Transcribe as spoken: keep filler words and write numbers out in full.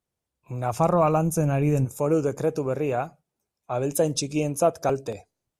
Nafarroa lantzen ari den foru dekretu berria, abeltzain txikientzat kalte.